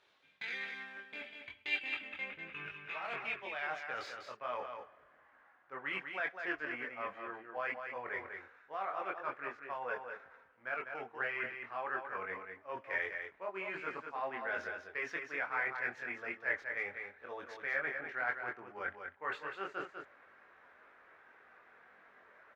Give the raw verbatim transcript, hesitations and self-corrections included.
A lot of people ask us about the reflectivity of your white coating. A lot of other companies call it medical grade powder coating. Okay, what we use is a poly resin, basically a high intensity latex paint. It'll expand and contract with the wood. Of course, this is